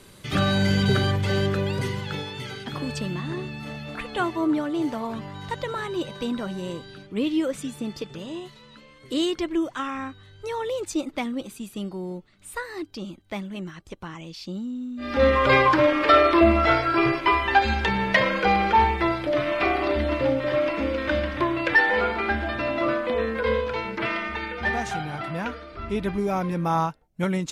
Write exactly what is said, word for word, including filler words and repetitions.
အခုချိန်မှာခရစ်တော်ကိုမျှော်လင့်သောတတ္တမနေ့အသင်းတော်ရဲ့ရေဒီယိုအစီအစဉ်ဖြစ်တဲ့ အေး ဒဘလျူ အာ မျှော်လင့်ခြင်းအသံလွှင့်အစီအစဉ်ကိုစတင်အသံလွှင့်မှာဖြစ်ပါတယ်ရှင်။ အေး ဒဘလျူ အာ မြန်မာမျှော်လင့်